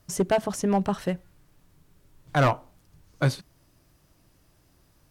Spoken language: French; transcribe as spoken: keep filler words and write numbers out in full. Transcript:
c'est pas forcément parfait. Alors,